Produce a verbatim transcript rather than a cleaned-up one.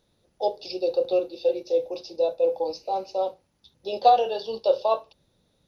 opt judecători diferiți ai Curții de Apel Constanța, din care rezultă faptul